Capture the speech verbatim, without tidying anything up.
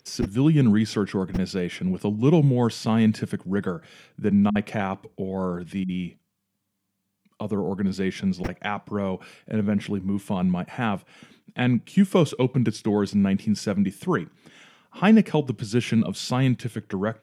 civilian research organization with a little more scientific rigor than NICAP or the other organizations like APRO and eventually MUFON might have. And Q F O S opened its doors in nineteen seventy-three. Hynek held the position of scientific director